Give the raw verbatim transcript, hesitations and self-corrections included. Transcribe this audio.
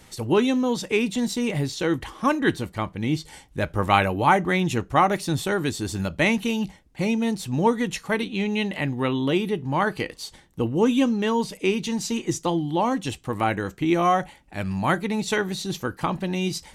The William Mills Agency has served hundreds of companies that provide a wide range of products and services in the banking, payments, mortgage, credit union, and related markets. The William Mills Agency is the largest provider of P R and marketing services for companies